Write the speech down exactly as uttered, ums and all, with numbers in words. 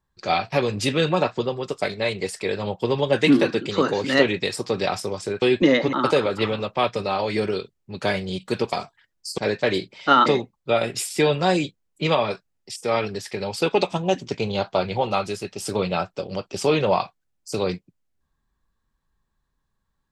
か、多分自分まだ子供とかいないんですけれども、子供ができたうん、時にこう一そうですね。人で外で遊ばせる。そういう、ね、こ例えば自分あのパートナーを夜迎えに行くとかされたり、あ、あ、ことが必要ない、今は必要あるんですけども、そういうことを考えた時にやっぱ日本の安全性ってすごいなって思って、そういうのはすごい